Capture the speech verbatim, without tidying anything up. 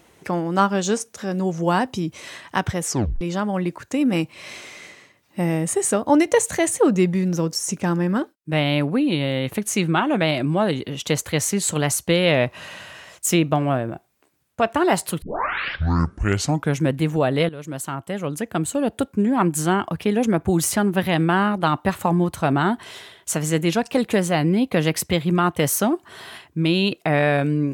qu'on enregistre nos voix, puis après ça, les gens vont l'écouter, mais euh, c'est ça. On était stressés au début, nous autres aussi, quand même, hein? Ben oui, euh, effectivement. Là, ben, moi, j'étais stressée sur l'aspect, euh, tu sais, bon... Euh, pas tant la structure. J'ai l'impression que je me dévoilais, là, je me sentais, je vais le dire comme ça, là, toute nue en me disant, OK, là, je me positionne vraiment dans Performer autrement. Ça faisait déjà quelques années que j'expérimentais ça, mais euh,